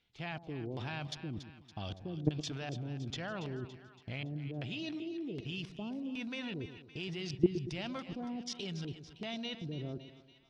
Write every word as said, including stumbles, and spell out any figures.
Tapper will have some uh, segments of that momentarily, and uh, he admitted it. He finally admitted it. It is the Democrats in the Senate that are